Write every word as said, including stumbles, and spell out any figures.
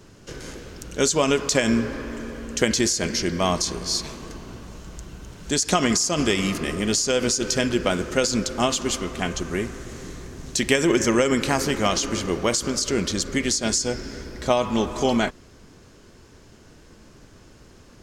as one of ten twentieth century martyrs. This coming Sunday evening, in a service attended by the present Archbishop of Canterbury, together with the Roman Catholic Archbishop of Westminster and his predecessor, Cardinal Cormac